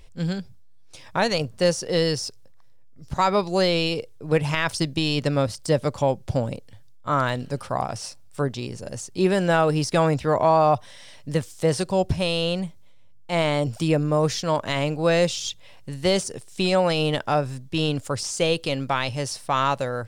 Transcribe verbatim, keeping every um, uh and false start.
Mm-hmm. I think this is probably would have to be the most difficult point on the cross for Jesus, even though he's going through all the physical pain and the emotional anguish. This feeling of being forsaken by his Father